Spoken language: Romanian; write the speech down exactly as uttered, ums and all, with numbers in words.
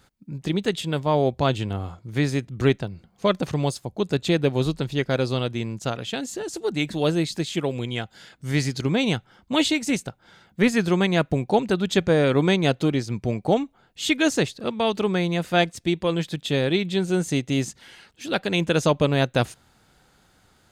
trimite cineva o pagină, Visit Britain, foarte frumos făcută, ce e de văzut în fiecare zonă din țară. Și am zis, să văd, există și România, Visit Romania? Mă, și există. visit romania punct com, te duce pe romania tourism punct com și găsești About Romania, Facts, People, nu știu ce, Regions and Cities. Nu știu dacă ne interesau pe noi atâtea